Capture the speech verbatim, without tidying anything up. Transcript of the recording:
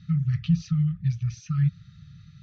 Vekisu is the site